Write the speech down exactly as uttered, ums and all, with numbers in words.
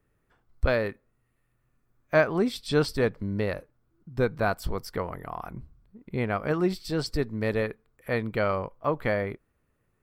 But at least just admit that that's what's going on. You know, at least just admit it and go, okay,